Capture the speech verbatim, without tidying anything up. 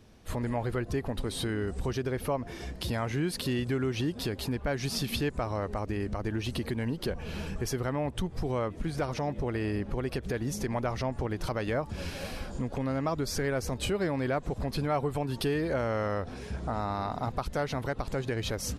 Profondément révolté contre ce projet de réforme qui est injuste, qui est idéologique, qui n'est pas justifié par, par, des, par des logiques économiques. Et c'est vraiment tout pour plus d'argent pour les, pour les capitalistes et moins d'argent pour les travailleurs. Donc on en a marre de serrer la ceinture et on est là pour continuer à revendiquer euh, un, un partage, un vrai partage des richesses.